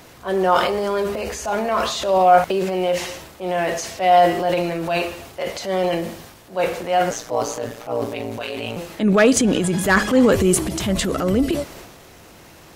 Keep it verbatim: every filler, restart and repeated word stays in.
are not in the Olympics. So I'm not sure even if, you know, it's fair letting them wait their turn and wait for the other sports that have probably been waiting. And waiting is exactly what these potential Olympic